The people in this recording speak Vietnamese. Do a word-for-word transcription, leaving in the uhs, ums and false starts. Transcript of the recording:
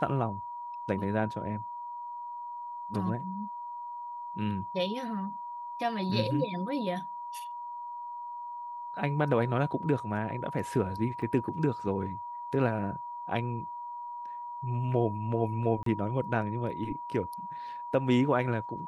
sẵn lòng dành thời gian cho em. Đúng Ờ, đấy. Ừ. vậy á hả? Sao mà dễ Ừ. dàng quá vậy? Anh ban đầu anh nói là cũng được mà anh đã phải sửa đi cái từ cũng được rồi, tức là anh mồm mồm mồm thì nói một đằng nhưng mà ý kiểu tâm ý của anh là cũng